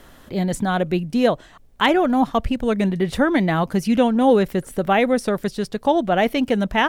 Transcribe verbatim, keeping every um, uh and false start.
and it's not a big deal. I don't know how people are going to determine now, because you don't know if it's the virus or if it's just a cold. But I think in the past,